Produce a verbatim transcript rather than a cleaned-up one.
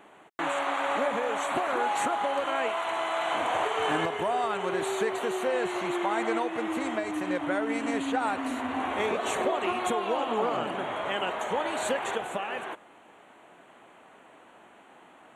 with his third triple tonight. And LeBron with his sixth assists. He's finding open teammates, and they're burying their shots. A twenty to one run and a twenty-six to five.